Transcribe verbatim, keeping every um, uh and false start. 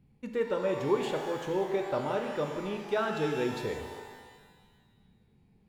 રીતે તમે જોઈ શકો છો કે તમારી કંપની ક્યાં જઈ રહી છે.